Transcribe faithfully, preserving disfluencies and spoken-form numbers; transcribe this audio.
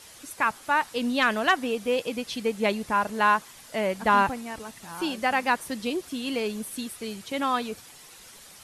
scappa e Miano la vede e decide di aiutarla, eh, da, accompagnarla a casa. Sì, da ragazzo gentile, insiste, dice no, io